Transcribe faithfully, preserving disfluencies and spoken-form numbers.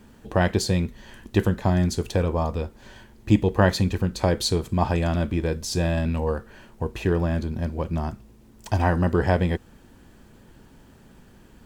practicing different kinds of Theravada, people practicing different types of Mahayana, be that Zen or or Pure Land and, and whatnot. And I remember having a